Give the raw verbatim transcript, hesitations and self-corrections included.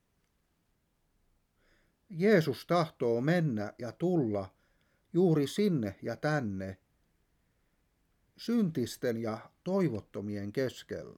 Jeesus tahtoo mennä ja tulla juuri sinne ja tänne, syntisten ja toivottomien keskellä.